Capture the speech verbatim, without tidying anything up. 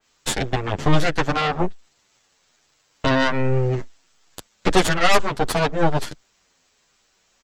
Ik ben de voorzitter vanavond. Um, het is een avond, dat zal ik nu al wat vertellen.